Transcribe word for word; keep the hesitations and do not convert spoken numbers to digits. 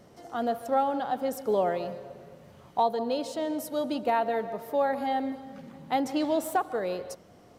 on the throne of his glory. All the nations will be gathered before him, and he will separate